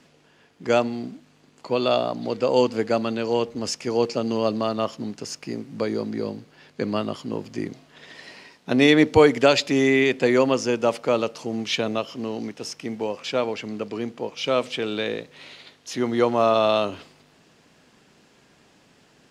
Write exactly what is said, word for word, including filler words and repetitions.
גם כל המודעות וגם הנרות מזכירות לנו על מה אנחנו מתעסקים ביום יום ומה אנחנו עובדים. אני מפה הקדשתי את היום הזה דווקא לתחום שאנחנו מתעסקים בו עכשיו, או שמדברים פה עכשיו, של ציום יום